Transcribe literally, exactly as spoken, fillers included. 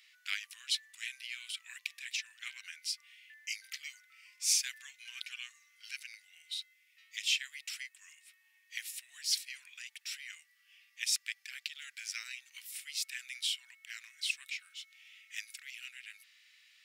Diverse, grandiose architectural elements include several modular living walls, a cherry tree grove, a forest-field lake trio, a spectacular design of freestanding solar panel structures, and three hundred